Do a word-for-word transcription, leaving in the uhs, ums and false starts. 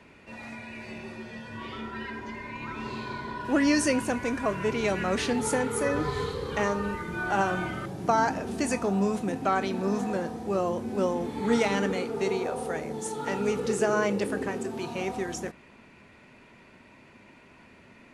We're using something called video motion sensing, and um, bo physical movement, body movement, will, will reanimate video frames. And we've designed different kinds of behaviors that